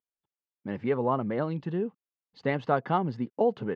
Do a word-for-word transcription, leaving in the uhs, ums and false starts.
And if you have a lot of mailing to do, Stamps dot com is the ultimate